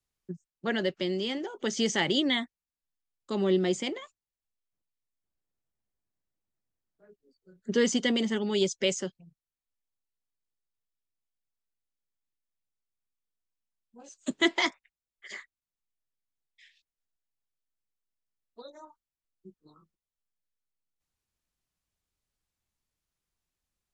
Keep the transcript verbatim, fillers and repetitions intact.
Bueno, dependiendo, pues si es harina, como el maicena, entonces sí también es algo muy espeso.